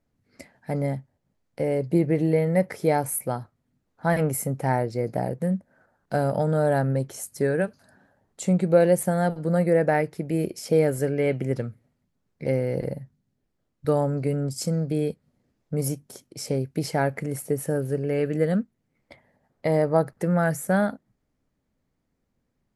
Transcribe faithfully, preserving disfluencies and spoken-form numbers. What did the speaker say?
Hani e, birbirlerine kıyasla hangisini tercih ederdin? E, onu öğrenmek istiyorum. Çünkü böyle sana buna göre belki bir şey hazırlayabilirim. E, Doğum günün için bir müzik şey bir şarkı listesi hazırlayabilirim. E, vaktim varsa